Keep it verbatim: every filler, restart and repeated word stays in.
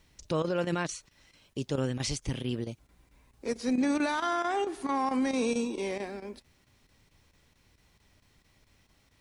Todo lo demás, y todo lo demás es terrible. It's a new life for me, yeah.